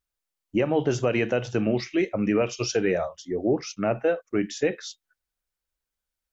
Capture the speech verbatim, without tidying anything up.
Hi ha moltes varietats de musli amb diversos cereals, iogurts, nata, fruits secs.